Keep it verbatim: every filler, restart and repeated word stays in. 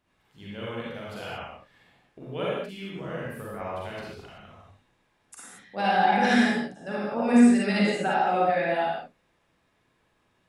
You know when it comes out. What do you learn from Valtrenza's time? Well, I got almost in the minutes of that whole growing up.